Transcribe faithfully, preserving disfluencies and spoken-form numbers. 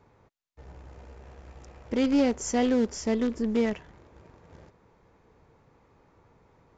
привет салют салют сбер